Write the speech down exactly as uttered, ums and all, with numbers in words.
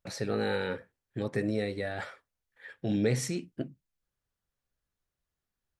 Barcelona no tenía ya un Messi.